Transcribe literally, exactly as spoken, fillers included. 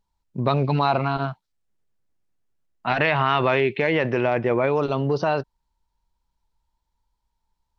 Bunk मारना। अरे हाँ भाई, क्या याद दिला दिया भाई, वो लंबू सा।